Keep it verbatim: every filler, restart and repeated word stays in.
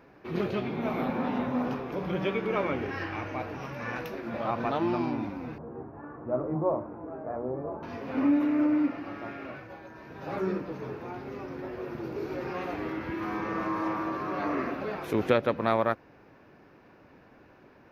Grojoki berapa? Oh, grojoki berapa ya? Apa Apa enam? Jaluk ibu. Sewu. Sudah ada penawaran.